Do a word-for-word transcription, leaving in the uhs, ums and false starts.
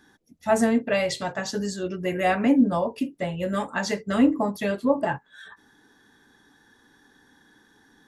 fazer um empréstimo, a taxa de juros dele é a menor que tem. Eu não, a gente não encontra em outro lugar.